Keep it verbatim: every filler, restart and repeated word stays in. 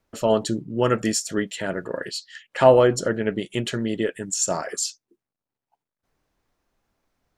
fall into one of these three categories. Colloids are going to be intermediate in size.